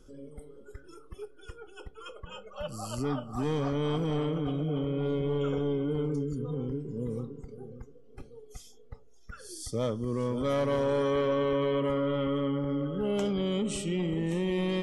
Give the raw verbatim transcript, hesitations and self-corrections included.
صبر و قرار نشین